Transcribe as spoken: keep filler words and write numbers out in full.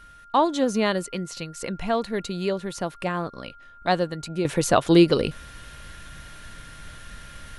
All Josiana's instincts impelled her to yield herself gallantly, rather than to give herself legally.